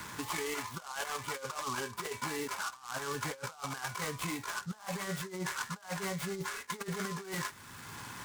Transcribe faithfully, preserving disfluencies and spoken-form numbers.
the streets. I don't care about Olympic please. I only care about mac and cheese. Mac and cheese, mac and cheese. Give it to me please.